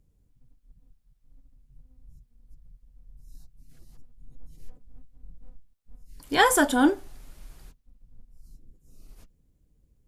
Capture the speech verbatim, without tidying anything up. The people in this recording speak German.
Ja, Saturn.